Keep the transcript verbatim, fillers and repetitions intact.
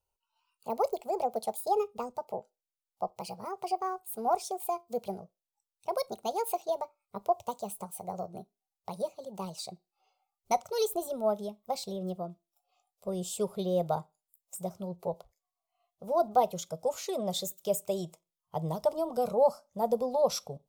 Работник выбрал пучок сена, дал попу. Поп пожевал, пожевал, сморщился, выплюнул. Работник наелся хлеба, а поп так и остался голодный. Поехали дальше. Наткнулись на зимовье, вошли в него. «Поищу хлеба», — вздохнул поп. «Вот, батюшка, кувшин на шестке стоит, однако в нем горох, надо бы ложку».